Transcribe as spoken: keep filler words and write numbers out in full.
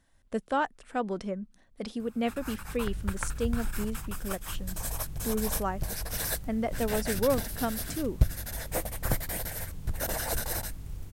The thought troubled him that he would never be free from the sting of these recollections through his life, and that there was a world to come too.